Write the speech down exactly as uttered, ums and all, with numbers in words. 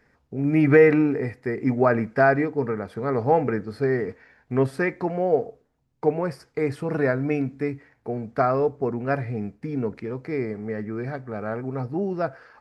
un nivel este, igualitario con relación a los hombres. Entonces, no sé cómo, cómo es eso realmente contado por un argentino. Quiero que me ayudes a aclarar algunas dudas